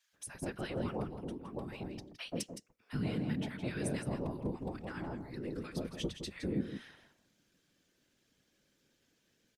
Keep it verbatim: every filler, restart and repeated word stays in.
websites, I believe one point to one point eight million Metro viewers, the other one pulled one point nine, really close push to two.